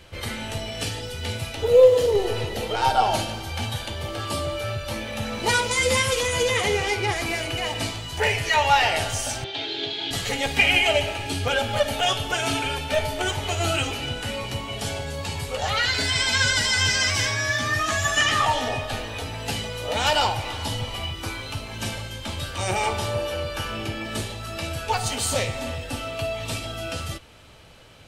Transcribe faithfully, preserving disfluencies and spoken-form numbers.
Woo! Right on. Yeah, yeah, yeah, yeah, yeah, yeah, yeah, yeah, yeah. Bring your ass. Can you feel it? Right on. Uh-huh. What you say?